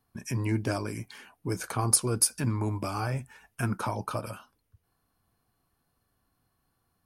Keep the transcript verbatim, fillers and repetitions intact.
in New Delhi, with consulates in Mumbai and Calcutta.